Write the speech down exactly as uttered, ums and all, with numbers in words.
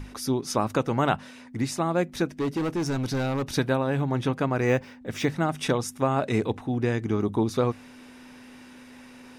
Slávka Tomana. Když Slávek před pěti lety zemřel, předala jeho manželka Marie všechna včelstva i obchůdek do rukou svého